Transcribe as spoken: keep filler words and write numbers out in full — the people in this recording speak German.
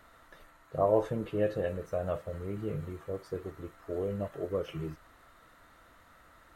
Daraufhin kehrte er mit seiner Familie in die Volksrepublik Polen nach Oberschlesien.